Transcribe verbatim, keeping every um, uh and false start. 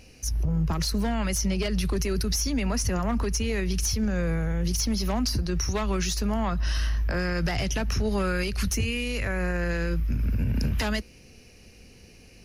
On parle souvent en médecine légale du côté autopsie, mais moi c'était vraiment le côté victime, euh, victime vivante, de pouvoir justement euh, bah, être là pour euh, écouter, euh, permettre